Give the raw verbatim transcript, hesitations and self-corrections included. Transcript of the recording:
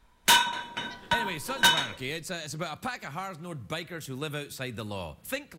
Anyway, Sons of Anarchy, it's, a, it's about a pack of hard-nosed bikers who live outside the law. Think